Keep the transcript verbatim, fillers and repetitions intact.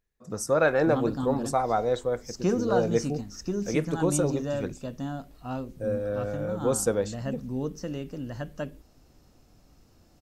بس ورق العنب والكرنب صعب عليا شويه في حته skills लाजमी सीखें skills सीखना मेन चीज है कहते हैं आखिर ना बस يا باشا लहद गोद से लेके लहद तक